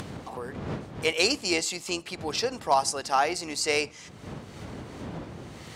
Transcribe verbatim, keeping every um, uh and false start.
awkward. In atheists, you think people shouldn't proselytize, and you say,